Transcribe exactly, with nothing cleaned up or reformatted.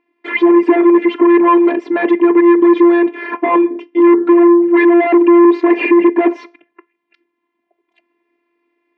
seventy-seven, if you're scoring wrong, that's magic number here, Blazer Land. Um, you're going to win a lot of games. Like, that's